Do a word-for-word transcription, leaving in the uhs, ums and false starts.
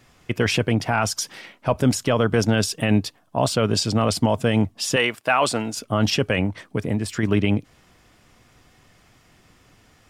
their shipping tasks, help them scale their business, and also, this is not a small thing, save thousands on shipping with industry-leading